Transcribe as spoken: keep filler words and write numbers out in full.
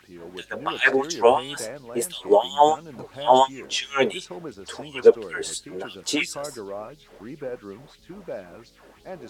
The Bible draws is the long, long journey toward the person of Jesus. Three bedrooms, two baths, and